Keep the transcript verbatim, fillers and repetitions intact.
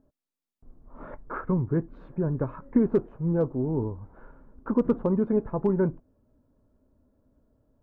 그럼 왜 집이 아니라 학교에서 죽냐고. 그것도 전교생이 다 보이는